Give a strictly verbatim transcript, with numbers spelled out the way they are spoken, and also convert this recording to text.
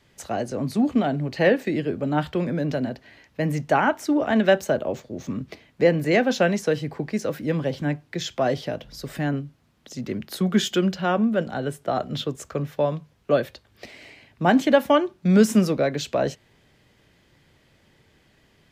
Reise und suchen ein Hotel für ihre Übernachtung im Internet. Wenn Sie dazu eine Website aufrufen, werden sehr wahrscheinlich solche Cookies auf Ihrem Rechner gespeichert, sofern Sie dem zugestimmt haben, wenn alles datenschutzkonform läuft. Manche davon müssen sogar gespeichert